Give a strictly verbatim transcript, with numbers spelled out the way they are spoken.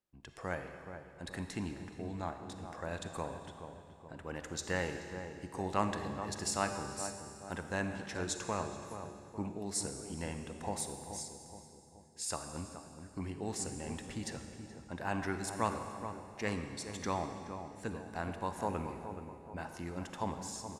to pray, and continued all night in prayer to God. And when it was day, he called unto him his disciples, and of them he chose twelve, whom also he named apostles: Simon, whom he also named Peter, and Andrew his brother, James and John, Philip and Bartholomew, Matthew and Thomas,